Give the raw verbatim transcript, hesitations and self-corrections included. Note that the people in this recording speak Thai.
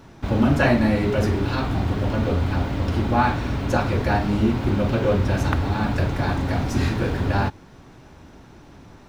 ผมมั่นใจในประสิทธิภาพของคุณนพดลครับผมคิดว่าจากเหตุการณ์นี้คุณนพดลจะสามารถจัดการกับสิ่งที่เกิดขึ้นได้